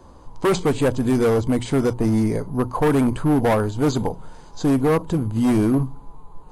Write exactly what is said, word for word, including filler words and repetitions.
First, what you have to do though is make sure that the recording toolbar is visible. So you go up to View,